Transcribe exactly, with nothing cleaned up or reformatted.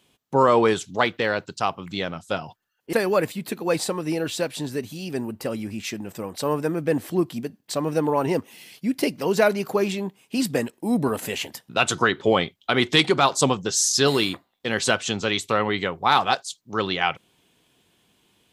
Burrow is right there at the top of the N F L. I'll tell you what, if you took away some of the interceptions that he even would tell you he shouldn't have thrown, some of them have been fluky, but some of them are on him. You take those out of the equation, he's been uber efficient. That's a great point. I mean, think about some of the silly interceptions that he's thrown where you go, wow, that's really out of